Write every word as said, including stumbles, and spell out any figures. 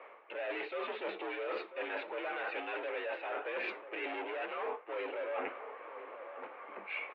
Realizó sus estudios en la Escuela Nacional de Bellas Artes Prilidiano Pueyrredón.